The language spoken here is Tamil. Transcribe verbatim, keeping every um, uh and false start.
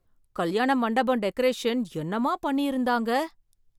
கல்யாண மண்டபம் டெக்கரேஷன் என்னமா பண்ணி இருந்தாங்க!